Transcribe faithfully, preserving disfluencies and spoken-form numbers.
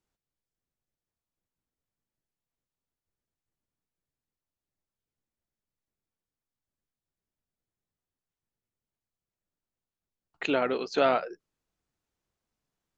Claro, o sea,